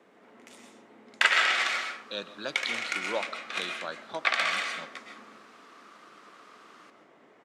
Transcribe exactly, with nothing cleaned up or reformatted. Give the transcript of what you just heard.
Add Black Ink Rock played by Pop Punk Snob.